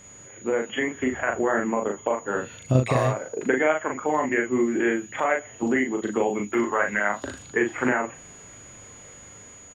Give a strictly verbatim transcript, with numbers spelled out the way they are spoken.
the jinxie hat-wearing motherfucker. Okay. Uh, the guy from Colombia who is tied to the lead with the Golden Boot right now is pronounced